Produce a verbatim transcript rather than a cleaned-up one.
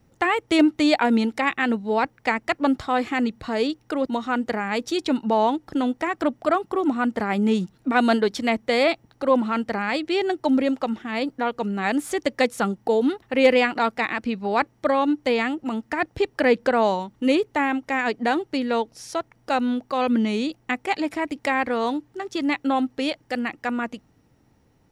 តែទាមទារឲ្យមានការអនុវត្តការកាត់បន្ថយហានិភ័យគ្រោះមហន្តរាយជាចម្បងក្នុងការគ្រប់គ្រងគ្រោះមហន្តរាយនេះបើមិនដូច្នេះទេគ្រោះមហន្តរាយវានឹងគំរាមកំហែងដល់កំណើនសេដ្ឋកិច្ចសង្គមរារាំងដល់ការអភិវឌ្ឍព្រមទាំងបង្កើតភាពក្រីក្រនេះតាមការឲ្យដឹងពីលោកសុតកឹមកុលមនីអគ្គលេខាធិការរងនិងជាអ្នកនាំពាក្យគណៈកម្មាធិ